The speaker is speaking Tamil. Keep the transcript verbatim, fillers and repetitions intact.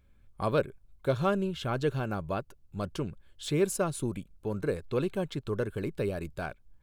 அவர் கஹானி ஷாஜஹானாபாத் மற்றும் ஷேர்சா சூரி போன்ற தொலைக்காட்சித் தொடர்களைத் தயாரித்தார்.